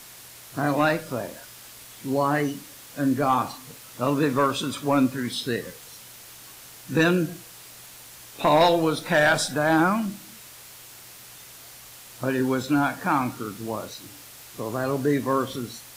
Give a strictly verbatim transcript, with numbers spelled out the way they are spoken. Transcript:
I like that. Light and gospel. That'll be verses one through six. Then Paul was cast down, but he was not conquered, was he? So that'll be verses